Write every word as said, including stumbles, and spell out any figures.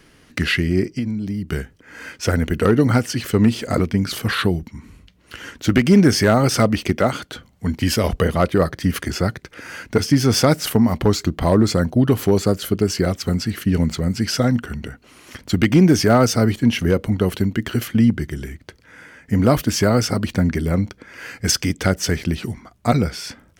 Geschehe in Liebe. Seine Bedeutung hat sich für mich allerdings verschoben. Zu Beginn des Jahres habe ich gedacht, und dies auch bei Radioaktiv gesagt, dass dieser Satz vom Apostel Paulus ein guter Vorsatz für das Jahr zwanzig vierundzwanzig sein könnte. Zu Beginn des Jahres habe ich den Schwerpunkt auf den Begriff Liebe gelegt. Im Lauf des Jahres habe ich dann gelernt, es geht tatsächlich um alles.